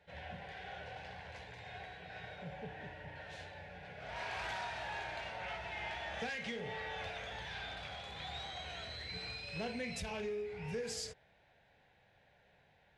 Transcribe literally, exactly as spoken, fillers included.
Thank you. Let me tell you, this